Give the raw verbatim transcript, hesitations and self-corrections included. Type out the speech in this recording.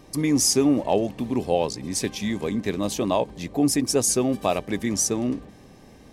Menção ao Outubro Rosa, iniciativa internacional de conscientização para a prevenção